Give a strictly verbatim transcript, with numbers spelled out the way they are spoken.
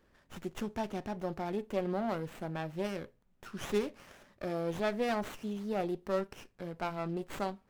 j'étais toujours pas capable d'en parler tellement euh, ça m'avait euh, touchée. Euh, j'avais un suivi à l'époque euh, par un médecin